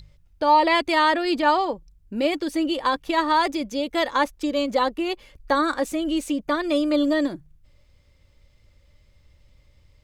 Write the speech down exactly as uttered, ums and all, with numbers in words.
तौले त्यार होई जाओ! में तुसें गी आखेआ हा जे जेकर अस चिरें जाग्गे तां असें गी सीटां नेईं मिलङन।